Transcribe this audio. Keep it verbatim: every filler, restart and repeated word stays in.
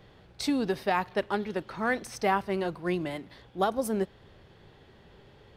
to the fact that under the current staffing agreement, levels in the